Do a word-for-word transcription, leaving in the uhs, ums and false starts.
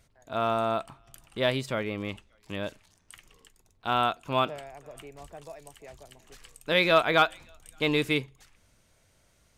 Uh, yeah, he's targeting me. I knew it. Uh, come on. Sorry, I've got a D-mark. I've got him off you. I've got him off you. There you go. I got. Get Newfie.